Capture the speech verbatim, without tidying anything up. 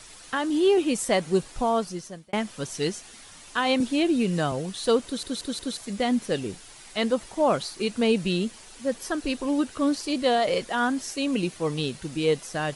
I'm here, he said with pauses and emphasis. I am here, you know, so to, to, to, to accidentally. And of course, it may be that some people would consider it unseemly for me to be at such